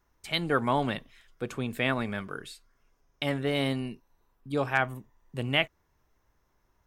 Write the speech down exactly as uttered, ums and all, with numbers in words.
tender moment between family members. And then you'll have the next